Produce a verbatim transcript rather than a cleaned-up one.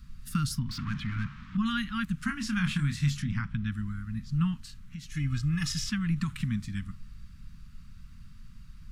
First thoughts that went through your head? Well, I, I, the premise of our show is history happened everywhere, and it's not, history was necessarily documented everywhere.